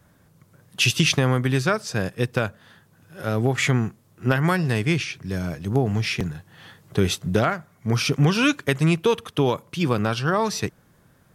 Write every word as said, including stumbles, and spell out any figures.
частичная мобилизация — это, в общем, нормальная вещь для любого мужчины. То есть, да, муж, мужик — это не тот, кто пиво нажрался